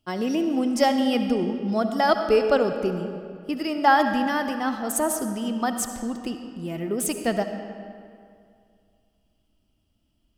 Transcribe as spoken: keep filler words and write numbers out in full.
ಅಳಿಲಿನ್ ಮುಂಜಾನಿ ಎದ್ದು ಮೊದ್ಲ ಪೇಪರ್ ಓದ್ತೀನಿ. ಇದ್ರಿಂದ ದಿನಾ ದಿನ ಹೊಸ ಸುದ್ದಿ ಮತ್ ಸ್ಫೂರ್ತಿ ಎರಡೂ ಸಿಗ್ತದ.